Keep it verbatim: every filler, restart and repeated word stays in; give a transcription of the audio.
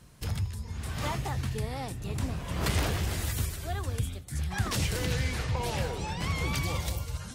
That felt good, didn't it? What a waste of time.